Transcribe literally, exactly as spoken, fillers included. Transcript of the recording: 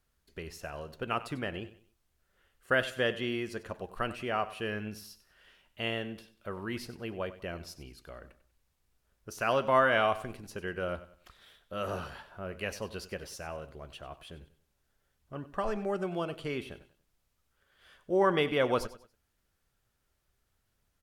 based salads, but not too many. Fresh veggies, a couple crunchy options, and a recently wiped down sneeze guard. The salad bar I often considered a, uh, I guess I'll just get a salad lunch option on probably more than one occasion. Or maybe I wasn't.